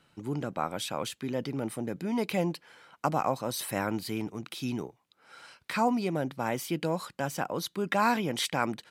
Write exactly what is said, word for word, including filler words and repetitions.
Ein wunderbarer Schauspieler, den man von der Bühne kennt, aber auch aus Fernsehen und Kino. Kaum jemand weiß jedoch, dass er aus Bulgarien stammt